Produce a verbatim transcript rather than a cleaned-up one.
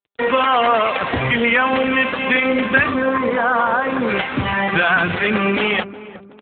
كل يوم بتندم يا عيني ذات النية